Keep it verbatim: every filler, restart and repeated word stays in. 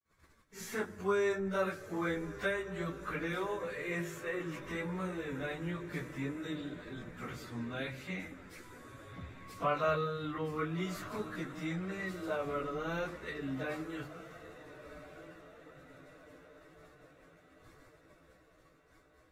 se pueden dar cuenta, yo creo, es el tema de daño que tiene el, el personaje. Para el obelisco que tiene, la verdad, el daño